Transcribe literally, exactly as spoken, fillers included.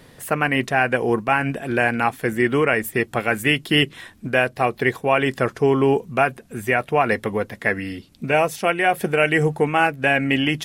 سمه نیټه د اوربند له نافذېدو راځي په غزې کې د تاوتریخوالي تر ټولو بد زیاتوالی په ګوته کوي. د استرالیا فدرالي حکومت د ملي